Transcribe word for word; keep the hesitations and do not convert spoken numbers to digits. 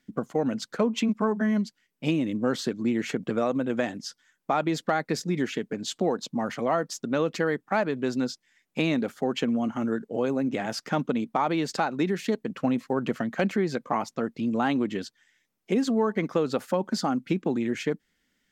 performance coaching programs, and immersive leadership development events. Bobby has practiced leadership in sports, martial arts, the military, private business, and a Fortune one hundred oil and gas company. Bobby has taught leadership in twenty-four different countries across thirteen languages. His work includes a focus on people leadership,